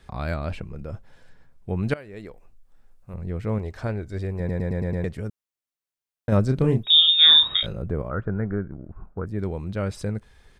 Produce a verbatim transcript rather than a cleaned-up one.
啊呀什么的，我们这儿也有。嗯，有时候你看着这些年年年年年年，也觉得，哎呀，这东西了，对吧？而且那个，我记得我们这儿 Santa